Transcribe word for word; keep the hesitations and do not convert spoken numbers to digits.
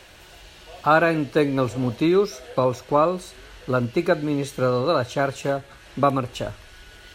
Ara entenc els motius pels quals l'antic administrador de la xarxa va marxar.